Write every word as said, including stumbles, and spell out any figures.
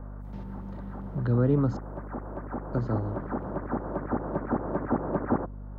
Говорим о сказала.